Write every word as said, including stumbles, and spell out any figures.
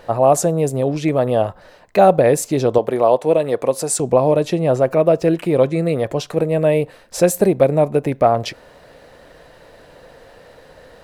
A hlásenie zneužívania. ká bé es tiež odobrila otvorenie procesu blahorečenia zakladateľky rodiny nepoškvrnenej sestry Bernardety Pánči.